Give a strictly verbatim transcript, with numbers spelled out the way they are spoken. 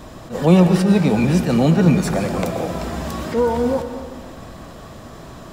翻訳するときお水って飲んでるんですかね、この子。どうも